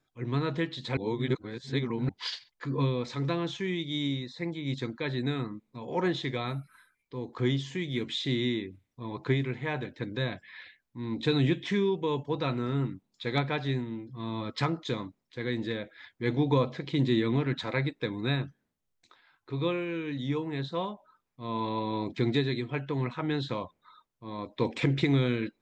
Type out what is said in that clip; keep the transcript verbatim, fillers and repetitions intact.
얼마나 될지 잘 모르겠고요. 세계로 그, 어, 상당한 수익이 생기기 전까지는 어, 오랜 시간 또 거의 수익이 없이 어, 그 일을 해야 될 텐데, 음, 저는 유튜버보다는 제가 가진 어, 장점, 제가 이제 외국어, 특히 이제 영어를 잘하기 때문에 그걸 이용해서 어, 경제적인 활동을 하면서 어, 또 캠핑을